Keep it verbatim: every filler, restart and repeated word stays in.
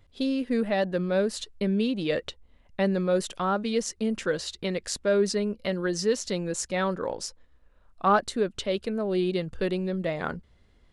he who had the most immediate and the most obvious interest in exposing and resisting the scoundrels ought to have taken the lead in putting them down.